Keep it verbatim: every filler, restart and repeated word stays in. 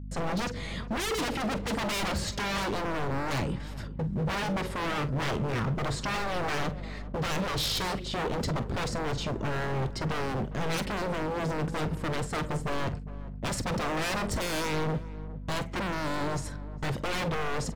So I just really, if you could think about a story in your life, way before right now, but a story in your life that has shaped you into the person that you are today. And I can even use an example for myself is that I spent a lot of time at the knees of elders